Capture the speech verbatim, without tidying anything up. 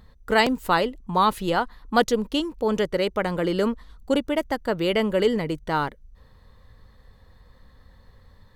Crime file, mafia மற்றும் king போன்ற திரைப்படங்களிலும் குறிப்பிடத்தக்க வேடங்களில் நடித்தார்.